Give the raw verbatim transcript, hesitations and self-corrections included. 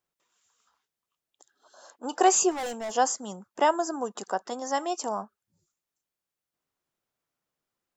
Некрасивое имя жасмин прям из мультика ты не заметила